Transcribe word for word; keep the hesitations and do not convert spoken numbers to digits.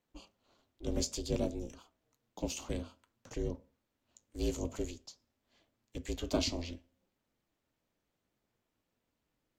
domestiquer l'avenir, construire plus haut, vivre plus vite. Et puis tout a changé.